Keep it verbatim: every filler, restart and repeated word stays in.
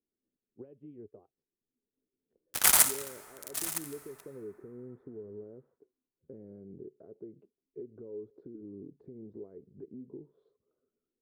Reggie, your thoughts? Yeah, I, I think you look at some of the teams who are left, and I think it goes to teams like the Eagles,